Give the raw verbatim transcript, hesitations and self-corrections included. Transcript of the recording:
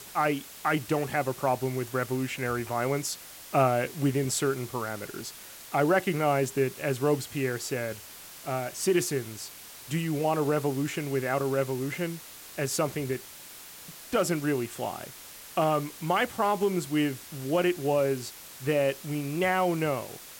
I I don't have a problem with revolutionary violence uh, within certain parameters. I recognize that, as Robespierre said, uh, citizens, do you want a revolution without a revolution, as something that doesn't really fly. Um, my problems with what it was that we now know